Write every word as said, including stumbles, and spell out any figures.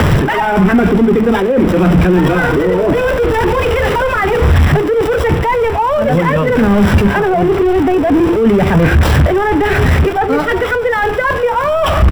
يا محمد تكون بتكذب علينا. تبقى تتكلم بقى. ايوه تليفوني كده حرام عليكم. ادوني فرصه اتكلم. اه مش قادره. انا بقول لكم الولد ده يبقى ابني. قولي يا حبيبتي. الولد ده يبقى ابن الحاج حمدي العنتبلي. اه